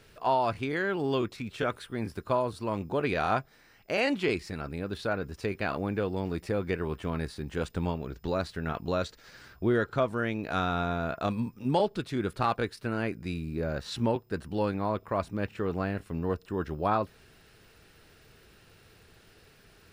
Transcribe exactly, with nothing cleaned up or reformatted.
all here. Low T Chuck screens the calls. Longoria and Jason on the other side of the takeout window. Lonely Tailgater will join us in just a moment with Blessed or Not Blessed. We are covering uh, a multitude of topics tonight. The uh, smoke that's blowing all across Metro Atlanta from North Georgia Wild.